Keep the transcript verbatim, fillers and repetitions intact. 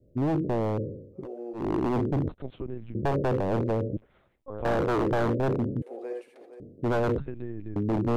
Donc, euh, extensionnel du pourrais, tu pourrais, tu pourrais montrer les, les, les